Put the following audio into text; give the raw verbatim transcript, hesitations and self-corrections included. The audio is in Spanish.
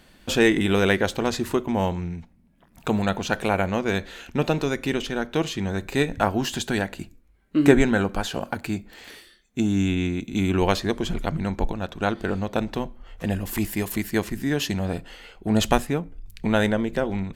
No sé, y lo de la Ikastola sí fue como, como una cosa clara, ¿no? De, no tanto de quiero ser actor, sino de que a gusto estoy aquí. Uh-huh. Qué bien me lo paso aquí. Y, y luego ha sido pues el camino un poco natural, pero no tanto en el oficio, oficio, oficio, sino de un espacio, una dinámica, un,